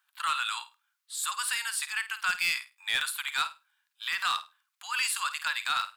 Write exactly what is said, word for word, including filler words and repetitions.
చిత్రాలలో సొగసైన సిగరెట్టు తాగే నేరస్తుడిగా లేదా పోలీసు అధికారిగా